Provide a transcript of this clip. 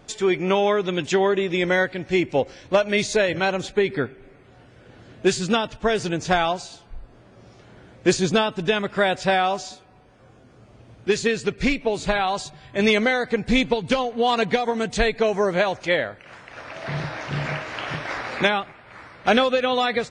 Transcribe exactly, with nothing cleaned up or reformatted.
to ignore the majority of the American people. Let me say, Madam Speaker, this is not the President's house. This is not the Democrats' house. This is the people's house, and the American people don't want a government takeover of health care. Now, I know they don't like us